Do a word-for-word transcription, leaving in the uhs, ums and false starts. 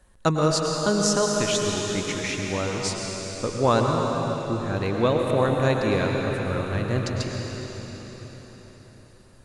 A most unselfish little creature she was, but one who had a well-formed idea of her own identity.